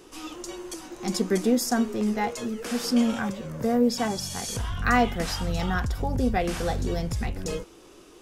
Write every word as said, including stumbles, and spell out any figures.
and to produce something that you personally are very satisfied with. I personally am not totally ready to let you into my creative